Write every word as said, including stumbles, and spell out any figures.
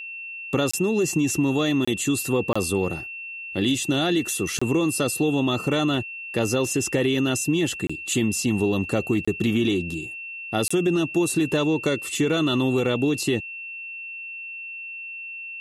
Проснулось несмываемое чувство позора. Лично Алексу шеврон со словом «охрана» казался скорее насмешкой, чем символом какой-то привилегии. Особенно после того, как вчера на новой работе